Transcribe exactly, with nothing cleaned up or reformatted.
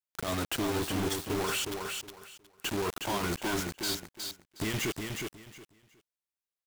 on the tool to move force, to work on his business. The interest, the interest, the interest.